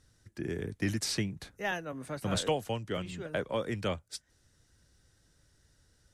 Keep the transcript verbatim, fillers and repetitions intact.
det, det er lidt sent. Ja, når man først når man har, står foran bjørnen og ændrer